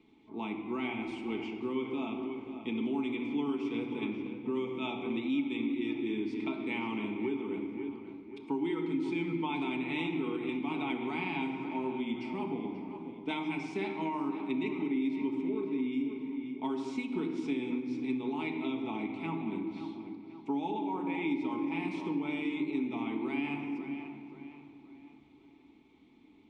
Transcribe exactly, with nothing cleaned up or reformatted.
like grass which groweth up in the morning it flourisheth, and groweth up in the evening it is cut down and withereth. For we are consumed by thine anger, and by thy wrath are we troubled. Thou hast set our iniquities before thee, our secret sins in the light of thy countenance. For all of our days are passed away in thy wrath,